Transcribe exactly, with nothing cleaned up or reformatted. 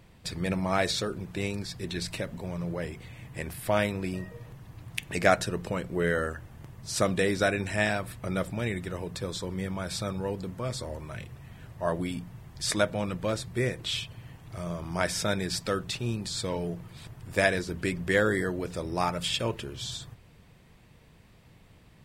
to minimize certain things, it just kept going away. And finally, it got to the point where some days I didn't have enough money to get a hotel, so me and my son rode the bus all night. Or we slept on the bus bench. Um, my son is thirteen, so that is a big barrier with a lot of shelters.